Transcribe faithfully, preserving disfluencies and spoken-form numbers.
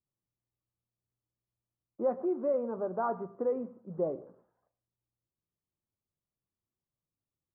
E aqui vem, na verdade, três ideias.